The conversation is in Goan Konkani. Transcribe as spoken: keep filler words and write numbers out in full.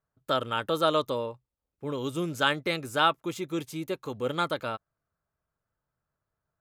तरणाटो जालो तो, पूण अजून जाण्ट्यांक जाप कशी करची तें खबर ना ताका.